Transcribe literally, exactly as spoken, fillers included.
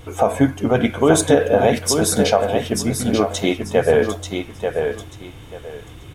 verfügt über die größte rechtswissenschaftliche Bibliothek der Welt.